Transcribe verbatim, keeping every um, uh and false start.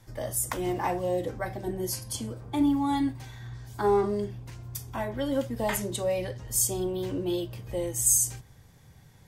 this, and I would recommend this to anyone. Um, I really hope you guys enjoyed seeing me make this